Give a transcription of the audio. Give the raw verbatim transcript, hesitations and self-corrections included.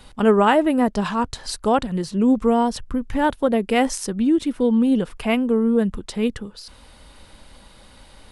On arriving at the hut, Scott and his lubras prepared for their guests a beautiful meal of kangaroo and potatoes.